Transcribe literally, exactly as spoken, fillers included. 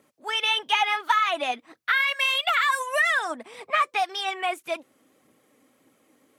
We didn't get invited. I mean, how rude! Not that me and Mister